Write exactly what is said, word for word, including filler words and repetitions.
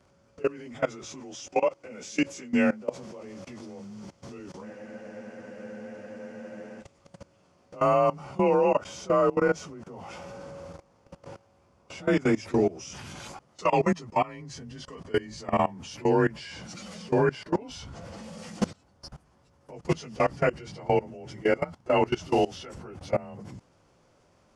everything has its little spot and it sits in there and doesn't bloody jiggle and move around. Um, Alright, so what else have we got? I'll show you these drawers. So I went to Bunnings and just got these um, storage storage drawers. I'll put some duct tape just to hold them all together. They were just all separate um,